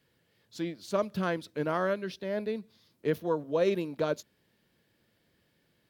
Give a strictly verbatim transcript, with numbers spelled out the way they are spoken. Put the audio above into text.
See, sometimes in our understanding, if we're waiting, God's